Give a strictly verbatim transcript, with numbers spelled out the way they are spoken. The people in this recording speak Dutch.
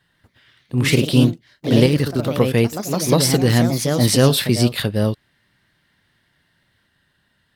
De mushrikien beledigden de profeet, lasterden hem en zelfs fysiek geweld.